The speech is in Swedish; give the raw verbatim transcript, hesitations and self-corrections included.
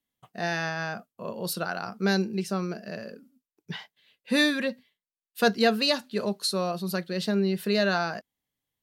Eh, och, och sådär. Men liksom eh, hur, för att jag vet ju också, som sagt, jag känner ju flera